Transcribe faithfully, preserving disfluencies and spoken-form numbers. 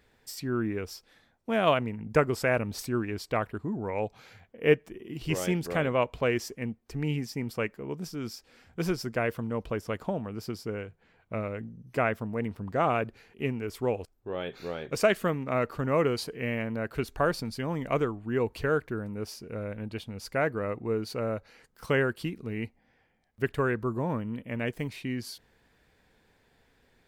serious, well, I mean, Douglas Adams' serious Doctor Who role. It he right, seems right. kind of outplaced, and to me, he seems like, well, this is this is the guy from No Place Like Home, or this is the uh, guy from Waiting from God in this role. Right, right. Aside from uh, Chronotis and uh, Chris Parsons, the only other real character in this, uh, in addition to Skagra, was uh, Claire Keatley, Victoria Burgoyne, and I think she's